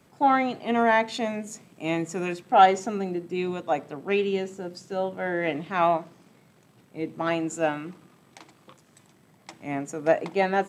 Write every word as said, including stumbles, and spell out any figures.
chlorine interactions, and so there's probably something to do with like the radius of silver and how it binds them. And so that, again, that's